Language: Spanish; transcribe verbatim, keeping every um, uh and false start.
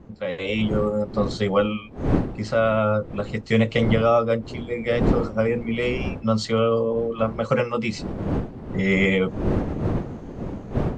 entre ellos. Entonces, igual quizás las gestiones que han llegado acá en Chile que ha hecho Javier Milei no han sido las mejores noticias. Eh,